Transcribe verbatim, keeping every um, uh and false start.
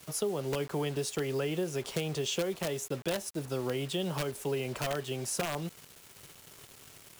Council and local industry leaders are keen to showcase the best of the region, hopefully encouraging some